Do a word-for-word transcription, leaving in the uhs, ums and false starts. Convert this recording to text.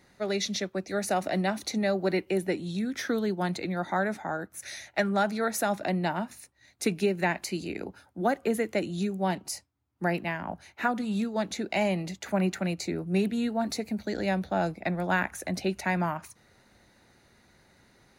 relationship with yourself enough to know what it is that you truly want in your heart of hearts and love yourself enough to give that to you. What is it that you want right now? How do you want to end twenty twenty-two? Maybe you want to completely unplug and relax and take time off.